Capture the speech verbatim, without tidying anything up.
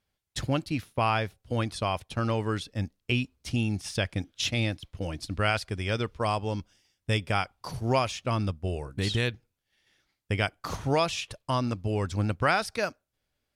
twenty-five points off turnovers and eighteen second chance points. Nebraska, the other problem, they got crushed on the boards. They did. They got crushed on the boards. When Nebraska